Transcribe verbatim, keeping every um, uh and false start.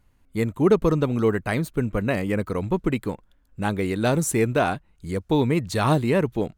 என் கூடப் பொறந்தவங்களோட time spent பண்ண எனக்கு ரொம்ப பிடிக்கும். நாங்க எல்லாரும் சேர்ந்தா எப்பவுமே ஜாலியா இருப்போம்.